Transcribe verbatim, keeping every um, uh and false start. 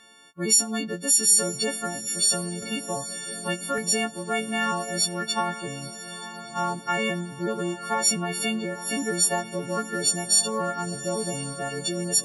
recently, but this is so different for so many people. Like, for example, right now, as we're talking, um, I am really crossing my finger, fingers that the workers next door on the building that are doing this